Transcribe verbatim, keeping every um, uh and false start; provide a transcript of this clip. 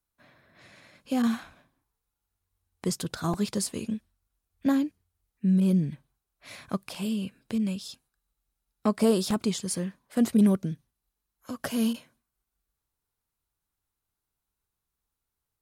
Ja. Bist du traurig deswegen? Nein? Min. Okay, bin ich. Okay, ich hab die Schlüssel. Fünf Minuten. Okay.